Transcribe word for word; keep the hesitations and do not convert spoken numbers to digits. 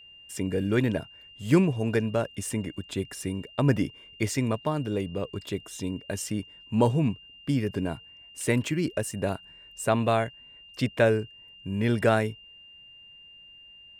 ꯁꯤꯡꯒ ꯂꯣꯏꯅꯅ ꯌꯨꯝ ꯍꯣꯡꯒꯟꯕ ꯏꯁꯤꯡꯒꯤ ꯎꯆꯦꯛꯁꯤꯡ ꯑꯃꯗꯤ ꯏꯁꯤꯡ ꯃꯄꯥꯟꯗ ꯂꯩꯕ ꯎꯆꯦꯛꯁꯤꯡ ꯑꯁꯤ ꯃꯍꯨꯝ ꯄꯤꯔꯗꯨꯅ ꯁꯦꯡꯆꯨꯔꯤ ꯑꯁꯤꯗ ꯁꯥꯝꯕꯔ, ꯆꯤꯇꯥꯜ, ꯅꯤꯜꯒꯥꯏ,